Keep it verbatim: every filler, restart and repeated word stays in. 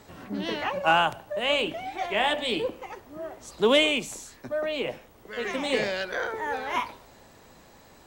Uh, hey, Gabby. Luis, Maria. Hey, come here.